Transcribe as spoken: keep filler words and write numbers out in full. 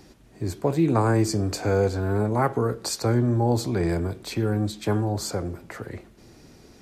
His body lies interred in an elaborate stone mausoleum at Turin's General Cemetery.